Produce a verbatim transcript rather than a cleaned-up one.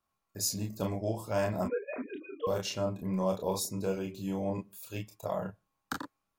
Es liegt am Hochrhein an der Grenze zu Deutschland im Nordosten der Region Fricktal.